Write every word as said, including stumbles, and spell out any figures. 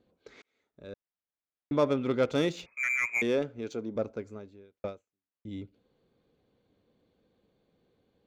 Niebawem druga część, jeżeli Bartek znajdzie czas i